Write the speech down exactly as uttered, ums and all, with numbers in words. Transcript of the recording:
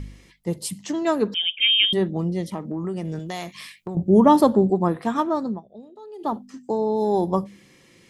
내 집중력이 뭔지 잘 모르겠는데 몰아서 보고 막 이렇게 하면은 막 엉덩이도 아프고 막